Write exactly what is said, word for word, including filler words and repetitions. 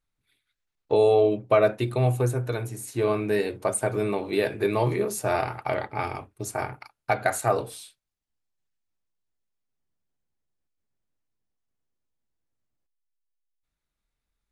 ¿O para ti cómo fue esa transición de pasar de novia, de novios a, a, a, pues a, a casados?